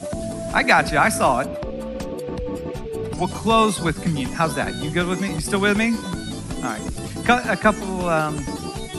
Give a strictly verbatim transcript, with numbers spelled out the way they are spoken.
I got you. I saw it. We'll close with communion. How's that? You good with me? You still with me? All right. A couple um,